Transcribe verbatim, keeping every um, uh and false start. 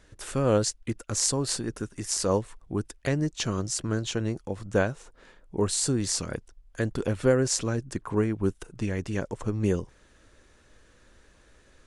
At first, it associated itself with any chance mentioning of death or suicide, and to a very slight degree with the idea of a meal.